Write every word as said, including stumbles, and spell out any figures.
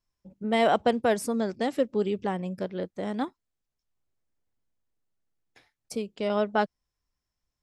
मैं अपन परसों मिलते हैं, फिर पूरी प्लानिंग कर लेते हैं ना। ठीक है, और बाकी